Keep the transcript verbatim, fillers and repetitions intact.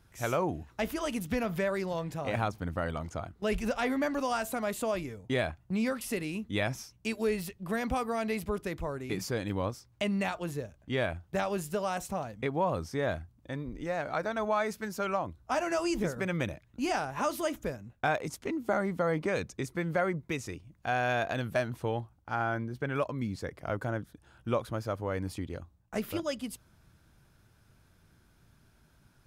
Hello. I feel like it's been a very long time. It has been a very long time. Like, I remember the last time I saw you. Yeah. New York City. Yes. It was Grandpa Grande's birthday party. It certainly was. And that was it. Yeah. That was the last time. It was, yeah. And yeah, I don't know why it's been so long. I don't know either. It's been a minute. Yeah. How's life been? Uh, it's been very, very good. It's been very busy uh, and eventful. And there's been a lot of music. I've kind of locked myself away in the studio. I feel but. like it's...